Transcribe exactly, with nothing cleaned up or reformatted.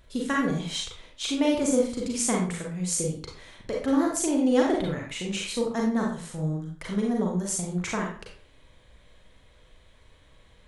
He vanished. She made as if to descend from her seat, but glancing in the other direction, she saw another form coming along the same track.